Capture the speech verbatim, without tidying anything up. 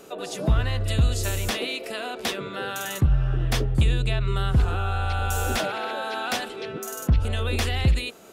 What you wanna do, shawty, make up your mind. You got my heart, you know exactly